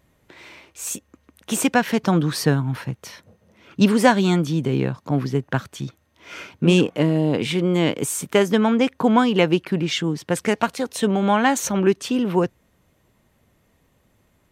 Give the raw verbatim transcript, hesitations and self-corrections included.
si, qui s'est pas faite en douceur, en fait. Il vous a rien dit, d'ailleurs, quand vous êtes parti. Mais euh, je ne, c'est à se demander comment il a vécu les choses. Parce qu'à partir de ce moment-là, semble-t-il, votre